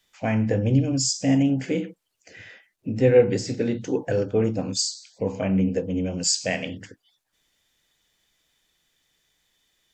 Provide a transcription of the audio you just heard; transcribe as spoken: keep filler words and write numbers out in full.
find the minimum spanning tree. There are basically two algorithms for finding the minimum spanning tree.